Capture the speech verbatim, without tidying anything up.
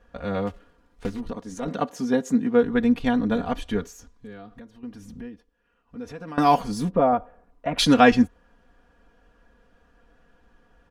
äh, versucht auch das Sand abzusetzen über, über den Kern und dann abstürzt. Ja. Ganz berühmtes Bild. Und das hätte man auch super actionreich